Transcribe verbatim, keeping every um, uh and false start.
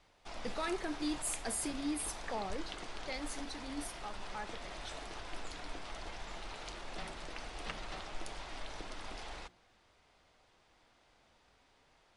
The coin completes a series called ten Centuries of Architecture.